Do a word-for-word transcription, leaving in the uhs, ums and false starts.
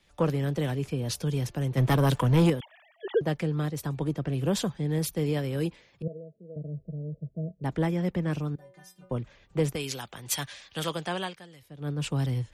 coordinó entre Galicia y Asturias para intentar dar con ellos. Da que el mar está un poquito peligroso en este día de hoy y había sido arrastrado hasta la playa de Penarronda en Castropol desde Isla Pancha. Nos lo contaba el alcalde Fernando Suárez.